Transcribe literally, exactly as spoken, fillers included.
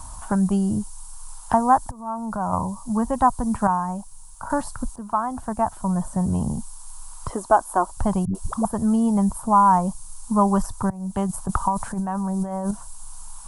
from thee. I let the wrong go, withered up and dry, cursed with divine forgetfulness in me. 'Tis but self-pity, is it mean and sly, low whispering bids the paltry memory live.